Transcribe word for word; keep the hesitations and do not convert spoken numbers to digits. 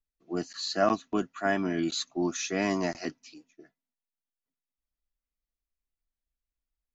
with Southwood Primary School sharing a headteacher.